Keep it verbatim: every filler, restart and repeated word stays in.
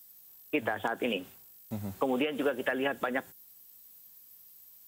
kita saat ini. Mm-hmm. Kemudian juga kita lihat banyak